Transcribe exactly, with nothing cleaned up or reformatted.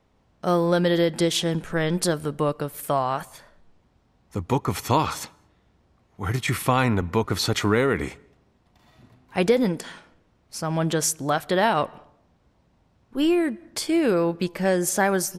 A limited edition print of the Book of Thoth. The Book of Thoth? Where did you find a book of such rarity? I didn't. Someone just left it out. Weird, too, because I was